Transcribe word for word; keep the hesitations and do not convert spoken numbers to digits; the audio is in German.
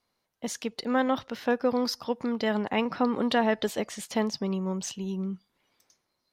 Es gibt immer noch Bevölkerungsgruppen, deren Einkommen unterhalb des Existenzminimums liegen.